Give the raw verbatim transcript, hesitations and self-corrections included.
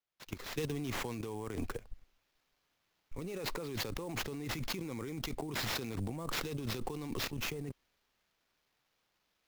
исследований фондового рынка. В ней рассказывается о том, что на эффективном рынке курсы ценных бумаг следуют законам случайных